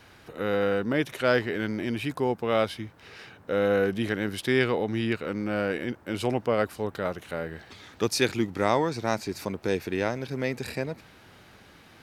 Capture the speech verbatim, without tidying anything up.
uh, mee te krijgen in een energiecoöperatie uh, die gaan investeren om hier een, uh, een zonnepark voor elkaar te krijgen. Dat zegt Luc Brouwers, raadslid van de PvdA in de gemeente Gennep.